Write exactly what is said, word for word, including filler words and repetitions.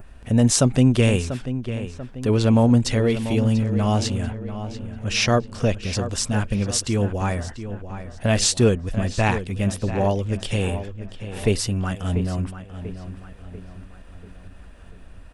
And then something gave. Something gave. There was a momentary feeling of nausea, a sharp click as of the snapping of a steel wire, and I stood with my back against the wall of the cave, facing my unknown.